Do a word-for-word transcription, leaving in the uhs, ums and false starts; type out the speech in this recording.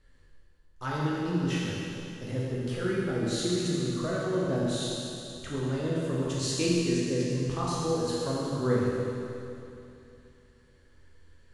I am an Englishman and have been carried by a series of incredible events to a land from which escape is as impossible as from the grave.